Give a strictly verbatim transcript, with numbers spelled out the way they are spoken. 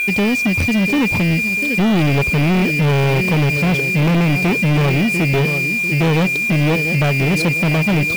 Je te laisse me présenter le premier. Oui, le premier euh, court-métrage Memento Mori, c'est de Derek Elliott Bagley sur le tabac électronique.